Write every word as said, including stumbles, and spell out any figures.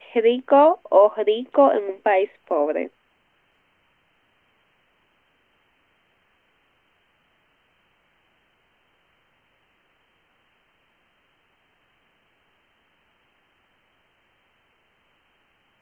rico o rico en un país pobre.